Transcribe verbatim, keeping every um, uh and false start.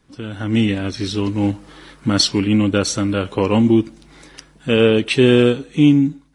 همه عزیزان و مسئولین و دستاندرکاران بود که این